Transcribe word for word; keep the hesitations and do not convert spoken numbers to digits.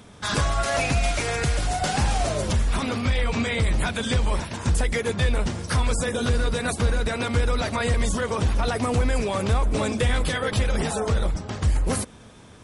I'm the mailman, I deliver. Take her to dinner, conversate a little, then I split her down the middle like Miami's river. I like my women one up, one down, carrot kiddo, here's a riddle.